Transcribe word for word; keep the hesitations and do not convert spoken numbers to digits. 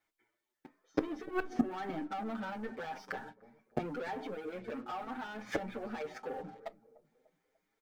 Susan was born in Omaha, Nebraska, and graduated from Omaha Central High School.